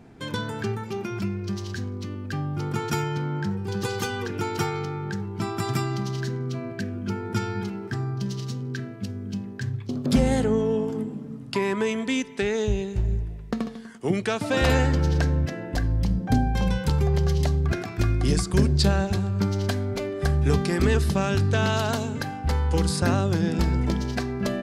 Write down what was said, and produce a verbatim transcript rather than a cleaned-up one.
Quiero que me invite un café y escuchar lo que me falta por saber.